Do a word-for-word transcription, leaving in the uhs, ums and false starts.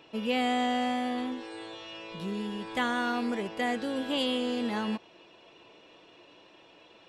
गीतामृतदुहे नमः।